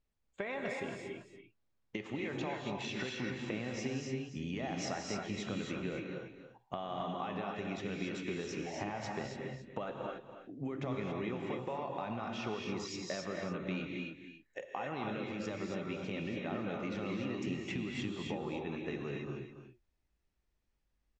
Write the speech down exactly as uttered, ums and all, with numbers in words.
Fantasy. If we are talking strictly fantasy, yes, I think he's going to be good. Um, I don't think he's going to be as good as he has been. But we're talking real football. I'm not sure he's ever going to be. I don't even know if he's ever going to be Cam Newton. I don't know if he's going to lead a team to a Super Bowl, even if they lose.